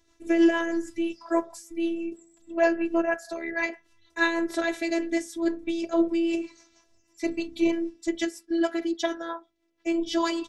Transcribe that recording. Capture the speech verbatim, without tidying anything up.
villains, the crooks, the... Well, we know that story, right? And so I figured this would be a way to begin to just look at each other, enjoy each